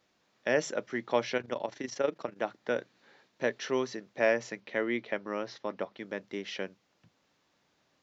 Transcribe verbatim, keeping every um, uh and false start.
as a precaution the officer conducted patrols in pairs and carry cameras for documentation